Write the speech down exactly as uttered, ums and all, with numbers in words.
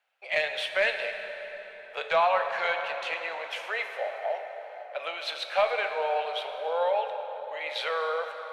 and spending, the dollar could continue its free fall and lose its coveted role as a world reserve